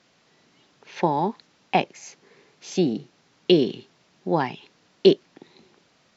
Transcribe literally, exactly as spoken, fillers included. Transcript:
four X C A Y eight